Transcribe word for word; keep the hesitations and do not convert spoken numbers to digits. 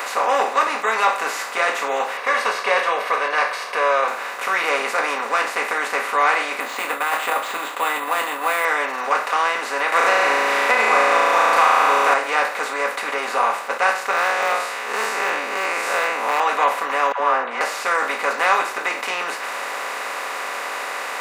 So let me bring up the schedule. Here's the schedule for the next uh, three days. I mean, Wednesday, Thursday, Friday. You can see the matchups, who's playing when and where and what times and everything. Anyway, I won't talk about that yet because we have two days off. But that's the volleyball from now on. Yes, sir, because now it's the big teams.